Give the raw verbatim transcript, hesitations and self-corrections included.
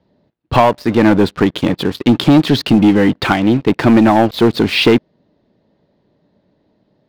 Polyps, again, are those precancers. And cancers can be very tiny. They come in all sorts of shapes.